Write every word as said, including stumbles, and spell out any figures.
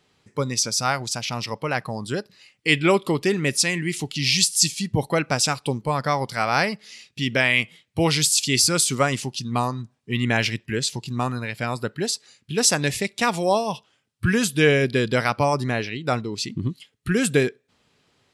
pas nécessaire ou ça ne changera pas la conduite. Et de l'autre côté, le médecin, lui, il faut qu'il justifie pourquoi le patient ne retourne pas encore au travail. Puis, ben, pour justifier ça, souvent, il faut qu'il demande une imagerie de plus, il faut qu'il demande une référence de plus. Puis là, ça ne fait qu'avoir plus de, de, de rapports d'imagerie dans le dossier, mm-hmm. plus de